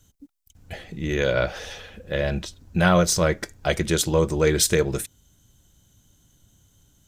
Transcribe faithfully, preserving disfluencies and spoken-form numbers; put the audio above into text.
Yeah. And now it's like I could just load the latest stable.